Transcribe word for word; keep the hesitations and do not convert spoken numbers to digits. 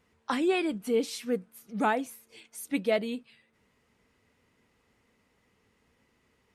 I ate a dish with rice, spaghetti,